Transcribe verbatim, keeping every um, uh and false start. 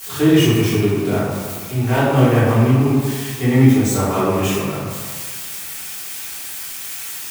خیلی شوکه شده بودم. اینقدر ناگهانی بود که نمیتونستم قبولش کنم.